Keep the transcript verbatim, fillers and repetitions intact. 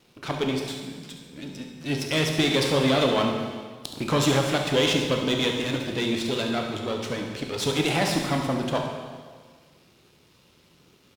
companies, it's as big as for the other one, because you have fluctuations, but maybe at the end of the day you still end up with well-trained people. So it has to come from the top.